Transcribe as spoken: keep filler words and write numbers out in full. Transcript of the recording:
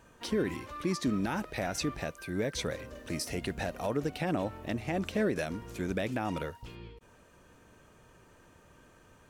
Security, please do not pass your pet through X-ray. Please take your pet out of the kennel and hand carry them through the magnometer.